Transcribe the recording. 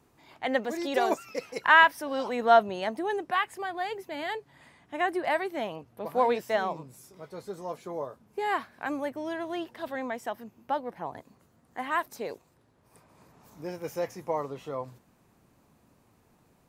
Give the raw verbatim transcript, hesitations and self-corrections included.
And the mosquitoes absolutely love me. I'm doing the backs of my legs, man. I gotta do everything before we film. Matos Sizzle Offshore. Yeah, I'm like literally covering myself in bug repellent. I have to. This is the sexy part of the show.